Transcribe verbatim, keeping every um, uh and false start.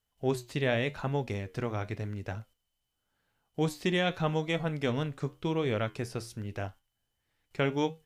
오스트리아의 감옥에 들어가게 됩니다. 오스트리아 감옥의 환경은 극도로 열악했었습니다. 결국